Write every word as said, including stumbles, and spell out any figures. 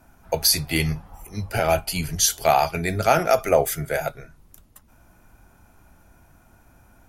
ob sie den imperativen Sprachen den Rang ablaufen werden.